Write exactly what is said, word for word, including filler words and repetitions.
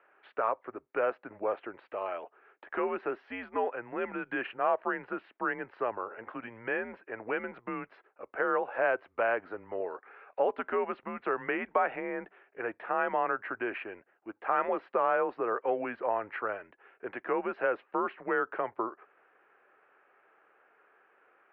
Stop for the best in Western style. Tecovas has seasonal and limited edition offerings this spring and summer, including men's and women's boots, apparel, hats, bags, and more. All Tecovas boots are made by hand in a time-honored tradition, with timeless styles that are always on trend. And Tecovas has first wear comfort